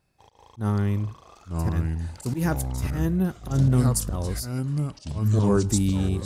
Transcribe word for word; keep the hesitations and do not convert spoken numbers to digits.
nine, nine ten. So we have ten unknown have spells ten unknown for the